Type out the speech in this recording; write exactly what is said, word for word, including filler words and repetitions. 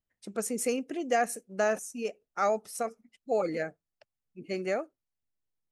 Tipo assim, sempre dá-se dá-se a opção de escolha, entendeu?